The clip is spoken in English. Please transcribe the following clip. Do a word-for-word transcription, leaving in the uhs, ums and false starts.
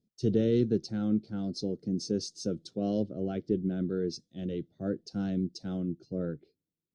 Today, the town council consists of twelve elected members and a part-time town clerk.